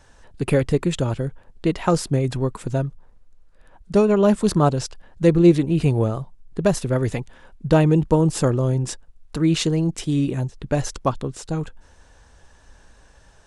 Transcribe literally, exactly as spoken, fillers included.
The caretaker's daughter did housemaid's work for them. Though their life was modest, they believed in eating well, the best of everything, diamond bone sirloins, three-shilling tea, and the best bottled stout.